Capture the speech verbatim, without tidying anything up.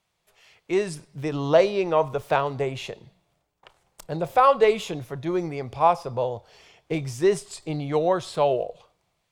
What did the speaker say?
is the laying of the foundation. And the foundation for doing the impossible exists in your soul.